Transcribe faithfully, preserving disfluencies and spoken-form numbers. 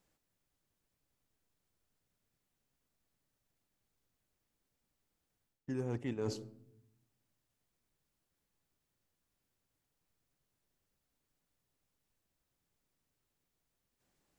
Y los alquilas.